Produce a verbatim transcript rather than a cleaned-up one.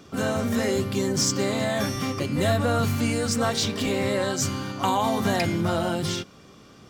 The vacant stare, it never feels like she cares all that much.